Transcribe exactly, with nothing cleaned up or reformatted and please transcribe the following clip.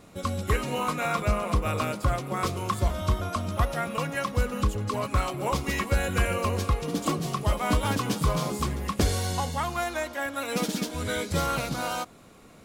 Ọkwa nwere ka ị na-ayọ Chukwu na-eje na